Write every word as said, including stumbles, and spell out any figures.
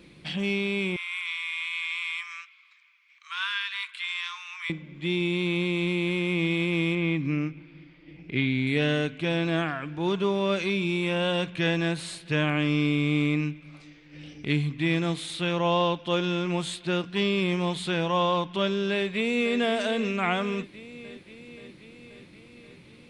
مالك يوم الدين إياك نعبد وإياك نستعين اهدنا الصراط المستقيم صراط الذين أنعمت